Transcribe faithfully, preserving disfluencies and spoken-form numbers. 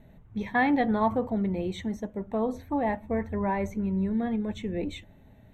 Behind a novel combination is a purposeful effort arising in human motivation.